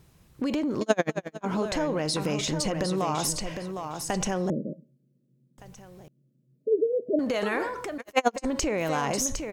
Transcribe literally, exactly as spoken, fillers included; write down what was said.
We didn't learn our hotel reservations had been lost until later. Dinner failed to materialize.